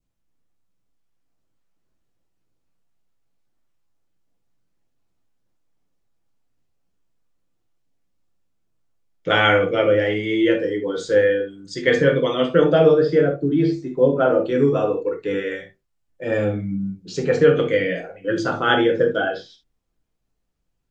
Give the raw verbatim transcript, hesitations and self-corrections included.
Claro, claro, y ahí ya te digo, es el... sí que es cierto, cuando me has preguntado de si era turístico, claro, aquí he dudado porque em, sí que es cierto que a nivel safari, etcétera, es